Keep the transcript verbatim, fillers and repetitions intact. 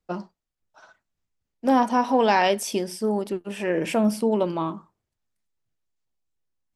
呃那他后来起诉就是胜诉了吗？